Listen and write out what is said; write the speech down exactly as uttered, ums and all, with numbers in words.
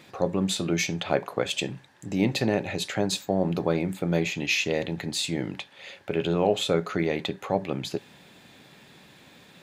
problem solution type question. The internet has transformed the way information is shared and consumed, but it has also created problems that